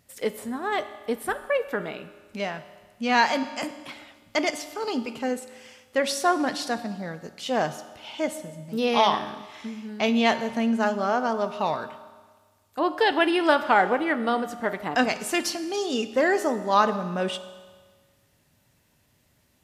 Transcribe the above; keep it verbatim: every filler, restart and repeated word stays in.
it's not, it's not great for me. Yeah. Yeah. And, and, and it's funny because there's so much stuff in here that just pisses me yeah. off. Mm-hmm. And yet the things I love, I love hard. Well, good. What do you love hard? What are your moments of perfect happiness? Okay. So to me, there's a lot of emotion